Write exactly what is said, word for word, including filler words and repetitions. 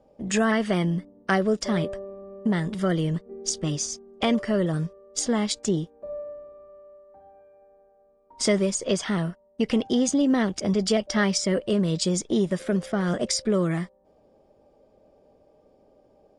Drive M, I will type mount volume, space, M colon, slash D. So this is how you can easily mount and eject I S O images either from File Explorer